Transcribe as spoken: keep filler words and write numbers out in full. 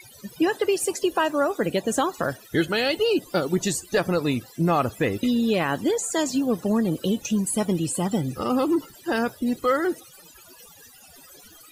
You have to be sixty-five or over to get this offer. Here's my I D, uh, which is definitely not a fake. Yeah, this says you were born in eighteen seventy-seven. Um, happy birthday.